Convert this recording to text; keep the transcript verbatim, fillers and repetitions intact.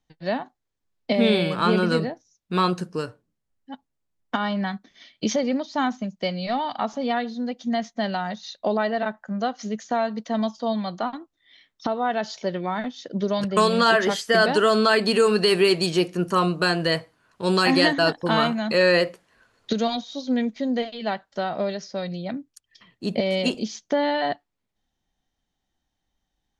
Hmm, e, anladım. diyebiliriz. Mantıklı. Aynen. İşte remote sensing deniyor. Aslında yeryüzündeki nesneler, olaylar hakkında fiziksel bir teması olmadan hava araçları var. Drone dediğimiz Dronlar uçak işte gibi. dronlar giriyor mu devreye diyecektim tam ben de. Onlar geldi aklıma. Aynen. Evet. Dronesuz mümkün değil hatta öyle söyleyeyim. İt, Ee, i- işte